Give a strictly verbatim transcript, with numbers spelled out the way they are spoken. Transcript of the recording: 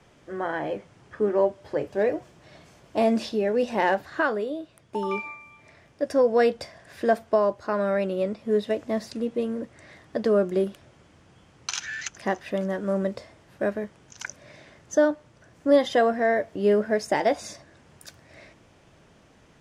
my Poodle playthrough. And here we have Holly, the little white fluffball Pomeranian, who is right now sleeping adorably, capturing that moment forever. So I'm going to show her you her status.